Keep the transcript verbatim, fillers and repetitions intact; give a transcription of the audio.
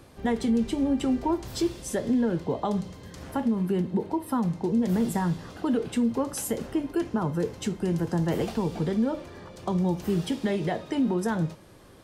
Đài truyền hình Trung ương Trung Quốc trích dẫn lời của ông. Phát ngôn viên Bộ Quốc phòng cũng nhấn mạnh rằng quân đội Trung Quốc sẽ kiên quyết bảo vệ chủ quyền và toàn vẹn lãnh thổ của đất nước. Ông Ngô Kim trước đây đã tuyên bố rằng